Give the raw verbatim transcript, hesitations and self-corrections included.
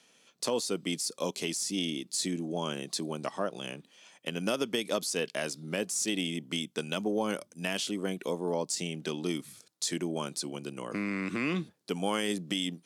Tulsa beats O K C two to one to win the Heartland. And another big upset as Med City beat the number one nationally ranked overall team, Duluth, two to one to win the North. Mm-hmm. Des Moines beat